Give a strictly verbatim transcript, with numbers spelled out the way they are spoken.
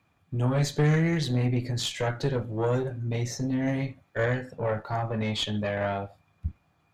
Noise barriers may be constructed of wood, masonry, earth, or a combination thereof.